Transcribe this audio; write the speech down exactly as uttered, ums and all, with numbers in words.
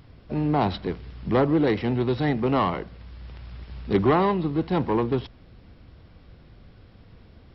Mastiff, blood relation to the Saint Bernard. The grounds of the temple of the